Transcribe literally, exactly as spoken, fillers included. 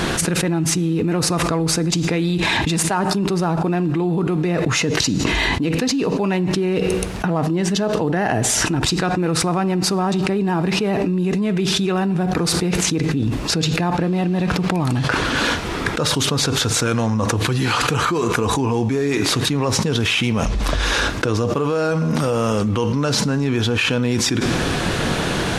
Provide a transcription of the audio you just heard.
Financí Miroslav Kalousek říkají, že stát tímto zákonem dlouhodobě ušetří. Někteří oponenti, hlavně z řad O D S, například Miroslava Němcová, říkají, návrh je mírně vychýlen ve prospěch církví. Co říká premiér Mirek Topolánek? A zkusme se přece jenom na to podívat trochu, trochu hlouběji, co tím vlastně řešíme. Tak zaprvé dodnes není vyřešený církev